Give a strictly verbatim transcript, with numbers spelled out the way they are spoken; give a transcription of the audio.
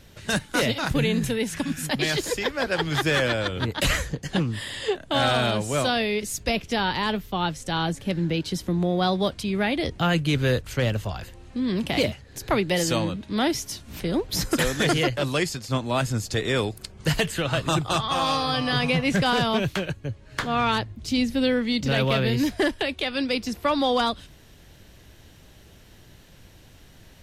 yeah. put into this conversation. Merci, mademoiselle. oh, uh, well. So, Spectre, out of five stars, Kevin Beaches from Morwell. What do you rate it? I give it three out of five. Mm, okay. Yeah. It's probably better Solid. than most films. So at least, yeah. at least it's not licensed to ill. That's right. oh, no, get this guy off. All right. Cheers for the review today, no Kevin. Kevin Beaches from Morwell.